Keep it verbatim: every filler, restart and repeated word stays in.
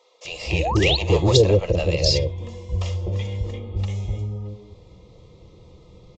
Fingir que anima vuestras verdades.